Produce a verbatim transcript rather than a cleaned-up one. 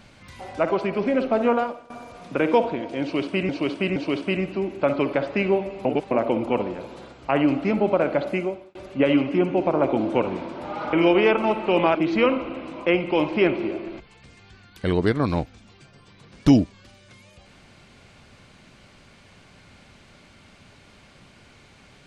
La Constitución española recoge en su espíritu, su espíritu, su espíritu tanto el castigo como la concordia. Hay un tiempo para el castigo y hay un tiempo para la concordia. El Gobierno toma decisión en conciencia. El Gobierno no. Tú.